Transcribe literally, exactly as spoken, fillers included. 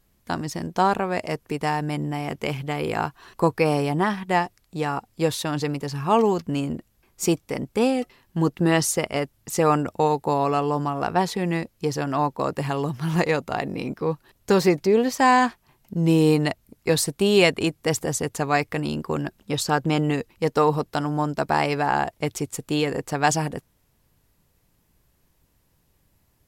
suorittamisen tarve, että pitää mennä ja tehdä ja kokea ja nähdä. Ja jos se on se, mitä sä haluat, niin sitten teet. Mutta myös se, että se on ok olla lomalla väsynyt ja se on ok tehdä lomalla jotain niin kuin tosi tylsää. Niin jos sä tiedät itsestäsi, että sä vaikka niin kuin, jos sä oot mennyt ja touhottanut monta päivää, että sit sä tiedät, että sä väsähdät